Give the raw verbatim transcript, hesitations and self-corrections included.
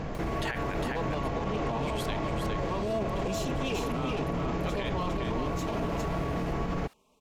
Tech, tech, interesting, interesting. Okay, okay.